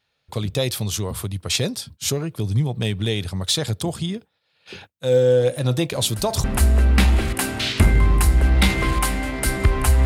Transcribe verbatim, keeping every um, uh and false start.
kwaliteit van de zorg voor die patiënt. Sorry, ik wilde niemand mee beledigen, maar ik zeg het toch hier. Uh, en dan denk ik, als we dat...